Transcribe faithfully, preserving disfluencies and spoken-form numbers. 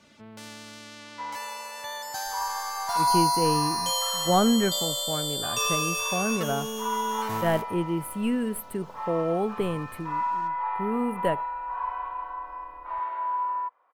which is a wonderful formula, Chinese formula, that it is used to hold in, to improve the